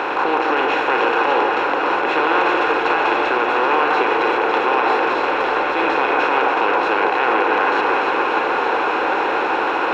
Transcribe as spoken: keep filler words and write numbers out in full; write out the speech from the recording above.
quarter-inch threaded hull, which allows you to attach it to a variety of different devices, things like tripods or carrying accessories.